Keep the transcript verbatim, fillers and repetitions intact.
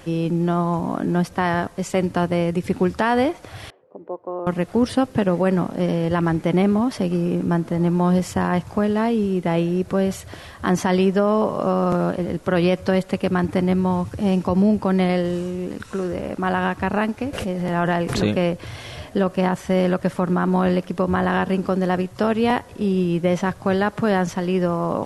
y no, no está exento de dificultades, con pocos recursos, pero bueno, eh, la mantenemos, segui, mantenemos esa escuela y de ahí pues han salido uh, el proyecto este que mantenemos en común con el, el Club de Málaga Carranque, que es ahora el club sí. que lo que hace, lo que formamos el equipo Málaga Rincón de la Victoria, y de esa escuela pues han salido